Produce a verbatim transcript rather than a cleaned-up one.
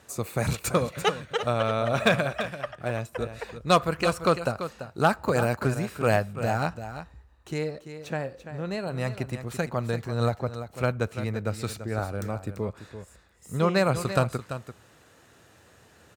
sofferto uh, adesso. No, perché, no, ascolta, perché ascolta, l'acqua era l'acqua così era fredda, fredda che, che cioè, cioè non era non neanche era tipo, neanche sai tipo, quando entri nell'acqua, nell'acqua fredda ti viene da sospirare, no? Tipo, sì, non era non soltanto... Era soltanto